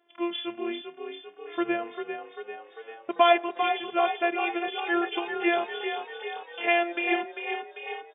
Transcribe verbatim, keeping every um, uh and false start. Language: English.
exclusively for them. The Bible teaches us that even spiritual gifts can be